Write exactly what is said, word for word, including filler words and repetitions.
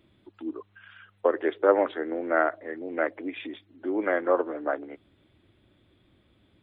futuro, porque estamos en una en una crisis de una enorme magnitud.